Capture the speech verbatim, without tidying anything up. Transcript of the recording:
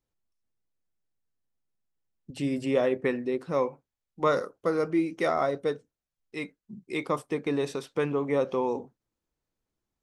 जी जी, IPL देख रहा हूँ। पर पर अभी क्या आईपीएल एक एक हफ्ते के लिए सस्पेंड हो गया, तो